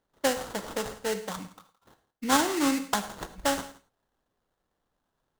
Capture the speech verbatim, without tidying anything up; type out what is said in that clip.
first successful bank, now known as First